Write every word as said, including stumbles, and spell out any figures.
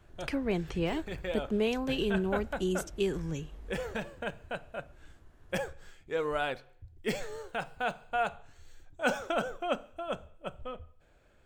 Carinthia, yeah. But mainly in northeast Italy. Yeah, right.